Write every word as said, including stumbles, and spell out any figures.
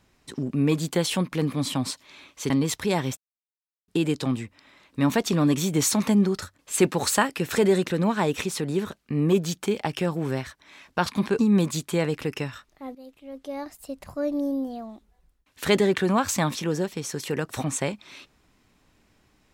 ou méditation de pleine conscience. C'est l'esprit à rester et détendu. Mais en fait, il en existe des centaines d'autres. C'est pour ça que Frédéric Lenoir a écrit ce livre « Méditer à cœur ouvert ». Parce qu'on peut y méditer avec le cœur. Avec le cœur, c'est trop mignon. Frédéric Lenoir, c'est un philosophe et sociologue français.